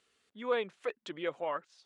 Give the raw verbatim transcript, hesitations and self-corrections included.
You ain't fit to be a horse.